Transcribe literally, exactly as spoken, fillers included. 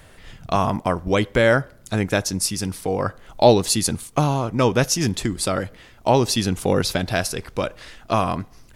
um, are White Bear. I think that's in season four. All of season, uh, no, that's season two. Sorry, all of season four is fantastic. But um,